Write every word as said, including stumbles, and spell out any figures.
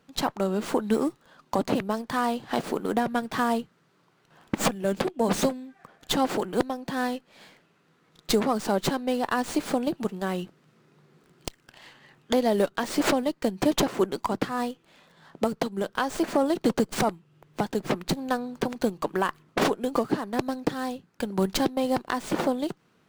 trọng đối với phụ nữ có thể mang thai hay phụ nữ đang mang thai. Phần lớn thuốc bổ sung cho phụ nữ mang thai chứa khoảng sáu trăm mi li gam axit folic một ngày. Đây là lượng axit folic cần thiết cho phụ nữ có thai, bằng tổng lượng axit folic từ thực phẩm và thực phẩm chức năng thông thường cộng lại. Phụ nữ có khả năng mang thai cần bốn trăm mi li gam axit folic.